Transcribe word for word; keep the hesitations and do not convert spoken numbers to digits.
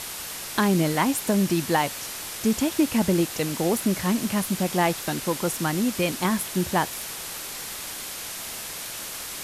Eine Leistung, die bleibt. Die Techniker belegt im großen Krankenkassenvergleich von Focus Money den ersten Platz.